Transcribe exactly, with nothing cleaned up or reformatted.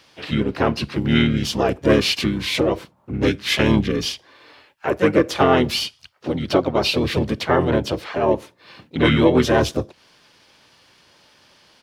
for you to come to communities like this to sort of make changes. I think at times when you talk about social determinants of health, you know, you always ask the